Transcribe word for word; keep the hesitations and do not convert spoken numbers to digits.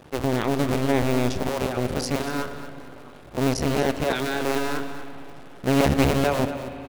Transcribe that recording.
ونعوذ بالله من شرور أنفسنا ومن سيئات أعمالنا. من يهده الله